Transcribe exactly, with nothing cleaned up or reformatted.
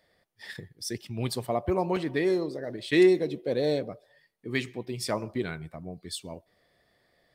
Eu sei que muitos vão falar, pelo amor de Deus, H B, chega de pereba. Eu vejo potencial no Pirani, tá bom, pessoal?